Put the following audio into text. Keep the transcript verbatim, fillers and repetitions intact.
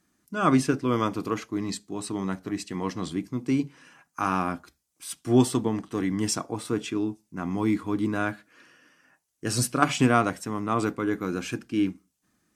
No a vysvetľujem vám to trošku iným spôsobom, na ktorý ste možno zvyknutí a spôsobom, ktorý mne sa osvedčil na mojich hodinách. Ja som strašne rád a chcem vám naozaj poďakovať za všetky